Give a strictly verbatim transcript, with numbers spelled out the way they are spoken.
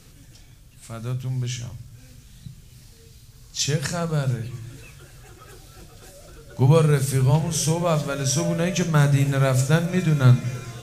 فداتون بشم. چه خبره؟ گو با رفیقامون صبح اول صبح اونایی که مدینه رفتن میدونن